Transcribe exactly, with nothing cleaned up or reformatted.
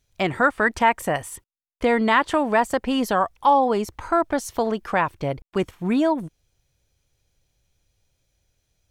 in Hereford, Texas. Their natural recipes are always purposefully crafted with real